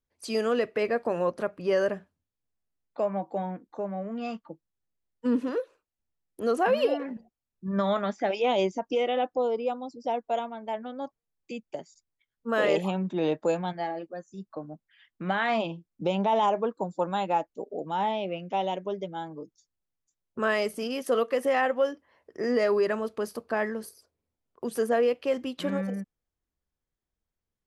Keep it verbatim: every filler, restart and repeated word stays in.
Si uno le pega con otra piedra. Como con, como un eco. Ujú. No sabía. Mm, no, no sabía. Esa piedra la podríamos usar para mandarnos notitas. Por Mae, ejemplo, le puede mandar algo así como, Mae, venga al árbol con forma de gato, o Mae, venga al árbol de mangos. mae, sí, solo que ese árbol le hubiéramos puesto Carlos. ¿Usted sabía que el bicho no es Mm, así?